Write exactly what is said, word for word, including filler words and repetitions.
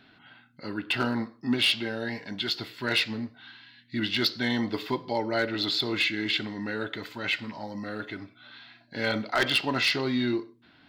a return missionary, and just a freshman. He was just named the Football Writers Association of America Freshman All-American. And I just want to show you